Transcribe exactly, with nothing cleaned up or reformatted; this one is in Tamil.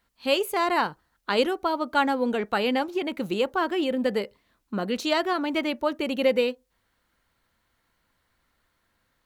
ஹேய் சாரா, ஐரோப்பாவுக்கான உங்கள் பயணம் எனக்கு வியப்பாக இருந்தது, மகிழ்ச்சியாக அமைந்ததைப் போல் தெரிகிறதே